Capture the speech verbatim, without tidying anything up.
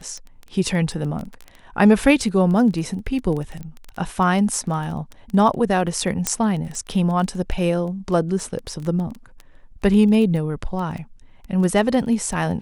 He turned to the monk. "I'm afraid to go among decent people with him." A fine smile, not without a certain slyness, came onto the pale, bloodless lips of the monk. But he made no reply, and was evidently silent